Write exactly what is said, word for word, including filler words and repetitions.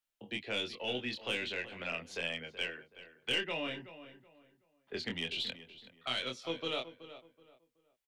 because all these players are coming out and saying that they're they're going. It's going to be interesting. All right, let's flip it up.